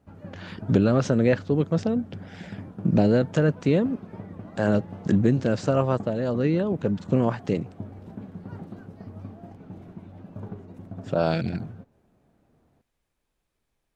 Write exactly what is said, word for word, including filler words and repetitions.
بالله مثلا انا جاي اخطبك مثلا، بعدها بثلاث ايام انا البنت نفسها رفعت عليه قضيه وكانت بتكون مع واحد تاني. ف